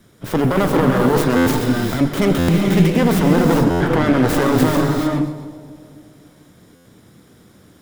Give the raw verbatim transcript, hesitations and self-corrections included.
For the benefit of our listeners, um, Kim, could you give us a little bit of background on the sales rep?